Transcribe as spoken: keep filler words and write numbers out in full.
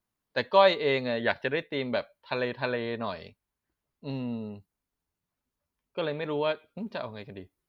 แต่ก้อยเองอะอยากจะได้ธีมแบบทะเลๆหน่อย อืม ก็เลยไม่รู้ว่า อืม จะเอาไงกันดี?